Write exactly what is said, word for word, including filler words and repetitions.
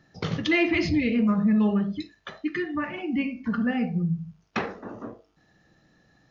Het leven is nu eenmaal geen lolletje. Je kunt maar één ding tegelijk doen.